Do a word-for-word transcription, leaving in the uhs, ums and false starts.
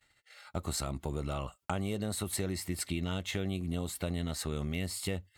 Ako sám povedal, ani jeden socialistický náčelník neostane na svojom mieste,